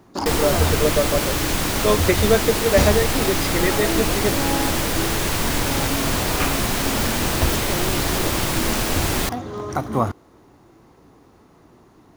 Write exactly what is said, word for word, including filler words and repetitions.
সেগুলো আছে সেগুলোর দরকার হয়। তো বেশিরভাগ ক্ষেত্রে দেখা যায় কি যে ছেলেদের ক্ষেত্রে যে কাকতুয়া